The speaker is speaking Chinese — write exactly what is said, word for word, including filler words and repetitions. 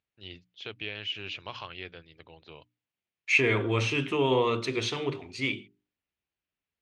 你这边是什么行业的？您的工作？是，我是做这个生物统计。